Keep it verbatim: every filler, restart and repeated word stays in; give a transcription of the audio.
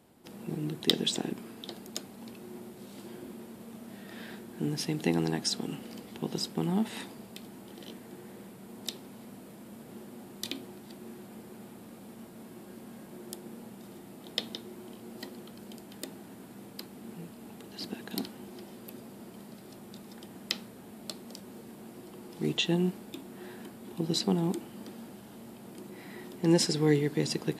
And loop the other side. And the same thing on the next one. Pull this one off. Put this back on. Reach in, pull this one out. And this is where you're basically